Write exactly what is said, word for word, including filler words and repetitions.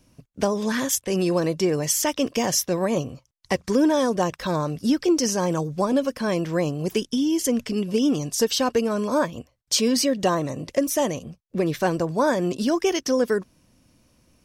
The last thing you want to do is second-guess the ring. At Blue Nile dot com, you can design a one-of-a-kind ring with the ease and convenience of shopping online. Choose your diamond and setting. When you find the one, you'll get it delivered